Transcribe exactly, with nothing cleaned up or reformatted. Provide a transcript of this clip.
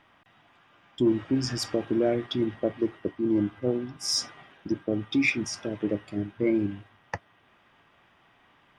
To increase his popularity in public opinion polls, the politician started a campaign.